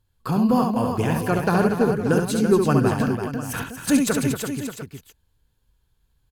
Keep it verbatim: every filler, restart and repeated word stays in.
खम्ब अभ्यासकर्ताहरूको लचिलोपनबाट साँच्चै चकित छु।